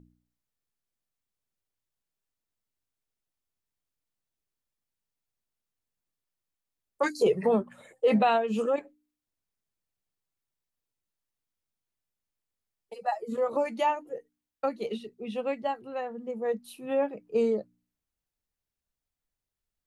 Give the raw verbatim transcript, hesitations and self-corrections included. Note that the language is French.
Ok, bon. Et ben, je, re- eh ben, je regarde. Ok, je, je regarde la- les voitures et